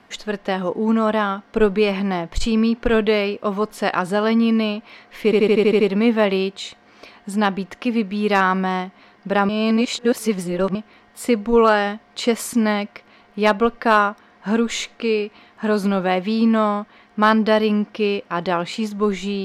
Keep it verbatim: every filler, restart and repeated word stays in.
čtvrtého února proběhne přímý prodej ovoce a zeleniny firmy Velič. Z nabídky vybíráme braminy, cibule, česnek, jablka, hrušky, hroznové víno, mandarinky a další zboží.